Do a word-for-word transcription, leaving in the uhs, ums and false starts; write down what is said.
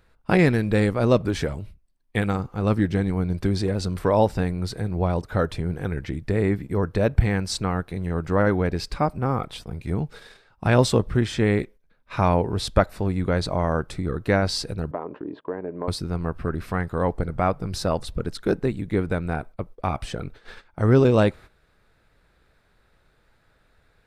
Hi, Anna and Dave. I love the show. Anna, I love your genuine enthusiasm for all things and wild cartoon energy. Dave, your deadpan snark and your dry wit is top-notch. Thank you. I also appreciate how respectful you guys are to your guests and their boundaries. Granted, most of them are pretty frank or open about themselves, but it's good that you give them that option. I really like